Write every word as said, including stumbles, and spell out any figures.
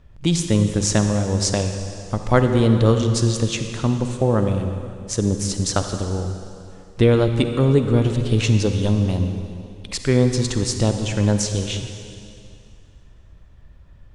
These things, the samurai will say, are part of the indulgences that should come before a man submits himself to the rule. They are like the early gratifications of young men, experiences to establish renunciation.